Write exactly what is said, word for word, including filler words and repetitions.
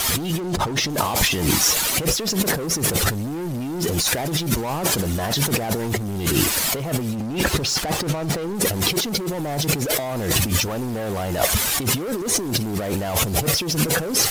Vegan potion options. Hipsters of the Coast is the premier news and strategy blog for the Magic the Gathering community. They have a unique perspective on things, and Kitchen Table Magic is honored to be joining their lineup. If you're listening to me right now from Hipsters of the Coast,